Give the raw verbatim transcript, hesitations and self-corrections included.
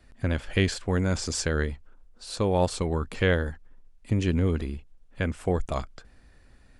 and if haste were necessary, so also were care, ingenuity, and forethought.